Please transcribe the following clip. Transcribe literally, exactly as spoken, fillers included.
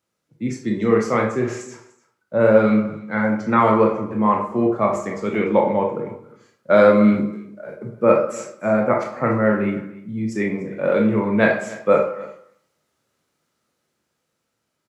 I used to be a neuroscientist, um, and now I work in demand forecasting, so I do a lot of modeling. Um, but uh, that's primarily using a neural net, but